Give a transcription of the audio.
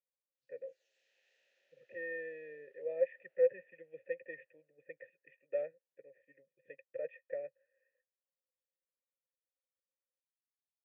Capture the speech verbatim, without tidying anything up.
Tá bom. Porque eu acho que pra ter filho você tem que ter estudo, você tem que estudar ter um filho, você tem que praticar.